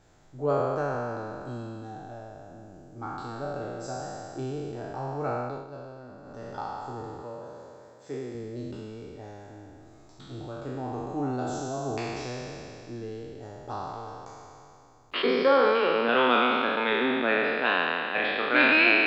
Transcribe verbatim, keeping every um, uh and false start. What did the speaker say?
guardare in macchina da presa e eh, augurando a Federico Fellini eh, in qualche modo con la sua voce le eh, parla.